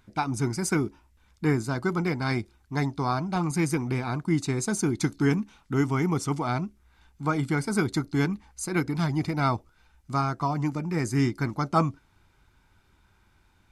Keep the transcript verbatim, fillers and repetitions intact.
tạm dừng xét xử. Để giải quyết vấn đề này, ngành tòa án đang xây dựng đề án quy chế xét xử trực tuyến đối với một số vụ án. Vậy việc xét xử trực tuyến sẽ được tiến hành như thế nào? Và có những vấn đề gì cần quan tâm?